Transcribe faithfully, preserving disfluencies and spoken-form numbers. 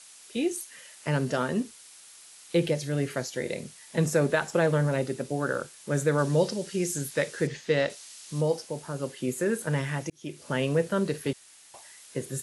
piece and I'm done, it gets really frustrating. And so that's what I learned when I did the border, was there were multiple pieces that could fit multiple puzzle pieces, and I had to keep playing with them to figure out, is this